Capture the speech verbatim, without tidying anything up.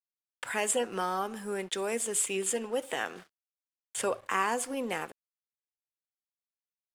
present mom who enjoys the season with them. So as we navigate